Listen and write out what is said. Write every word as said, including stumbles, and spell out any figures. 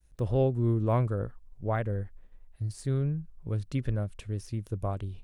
The hole grew longer, wider, and soon was deep enough to receive the body.